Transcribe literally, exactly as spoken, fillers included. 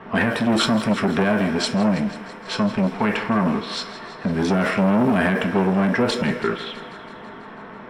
I had to do something for Daddy this morning, something quite harmless, and this afternoon I had to go to my dressmaker's.